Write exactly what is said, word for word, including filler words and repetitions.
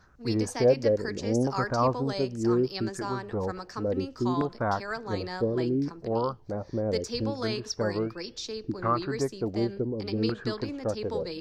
We decided to purchase our table legs on Amazon from a company called Carolina Leg Company. The table legs were in great shape when we received them, and it made building the table vase